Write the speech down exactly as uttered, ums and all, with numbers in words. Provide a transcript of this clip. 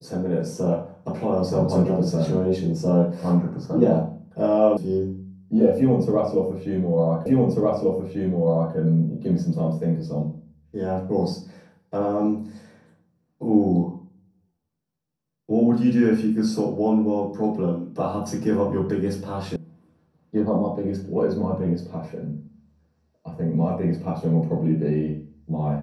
ten minutes to apply ourselves to another situation. So one hundred percent. Yeah. Um, you, yeah. If you want to rattle off a few more, I can, if you want to rattle off a few more, I can give me some time to think of some. Yeah, of course. Um, ooh. What would you do if you could solve one world problem but had to give up your biggest passion? Give up my biggest. What is my biggest passion? I think my biggest passion will probably be my